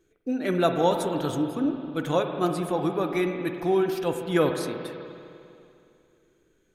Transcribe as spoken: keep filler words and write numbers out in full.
Im Labor zu untersuchen, betäubt man sie vorübergehend mit Kohlenstoffdioxid.